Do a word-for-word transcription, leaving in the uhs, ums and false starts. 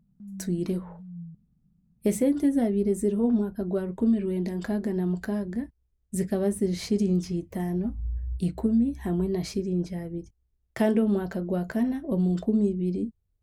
twireho. Esente ezaabiire ziriho omu mwaka gwa rukumi rwenda nkaaga na mukaaga zikaba ziri shiringi itaano, ikumi hamwe na shiringi abiri kandi omu mwaka gwa kana omu nkumi ibiri